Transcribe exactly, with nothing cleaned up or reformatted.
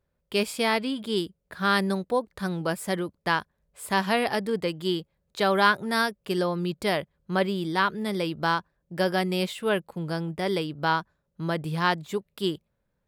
ꯀꯦꯁ꯭ꯌꯔꯤꯒꯤ ꯈꯥ ꯅꯣꯡꯄꯣꯛ ꯊꯪꯕ ꯁꯔꯨꯛꯇ ꯁꯍꯔ ꯑꯗꯨꯗꯒꯤ ꯆꯥꯎꯔꯥꯛꯅ ꯀꯤꯂꯣꯃꯤꯇꯔ ꯃꯔꯤ ꯂꯥꯞꯅ ꯂꯩꯕ ꯒꯒꯅꯦꯁꯋꯔ ꯈꯨꯡꯒꯪꯗ ꯂꯩꯕ ꯃꯙ꯭ꯌꯖꯨꯛꯀꯤ